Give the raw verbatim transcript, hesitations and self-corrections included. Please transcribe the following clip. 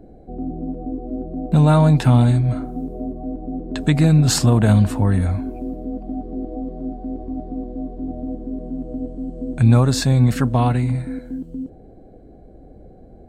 allowing time to begin to slow down for you, and noticing if your body